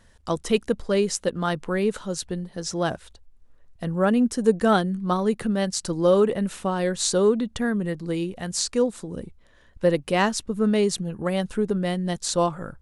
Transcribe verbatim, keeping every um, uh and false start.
I'll take the place that my brave husband has left." And running to the gun, Molly commenced to load and fire so determinedly and skillfully that a gasp of amazement ran through the men that saw her.